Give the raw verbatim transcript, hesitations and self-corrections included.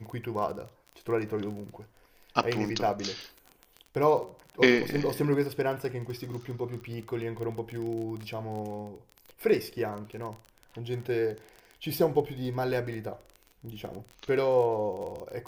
in cui tu vada, cioè tu la ritrovi ovunque, appunto. È inevitabile. Però ho, e... ho, sempre, ho sempre questa speranza che in questi gruppi un po' più piccoli, ancora un po' più, diciamo, freschi anche, no? Con gente, ci sia un po' più di malleabilità, diciamo. Però è,